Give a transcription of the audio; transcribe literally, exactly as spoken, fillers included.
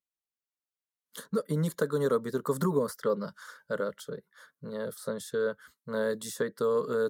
No i nikt tego nie robi, tylko w drugą stronę raczej, nie? W sensie e, dzisiaj to e,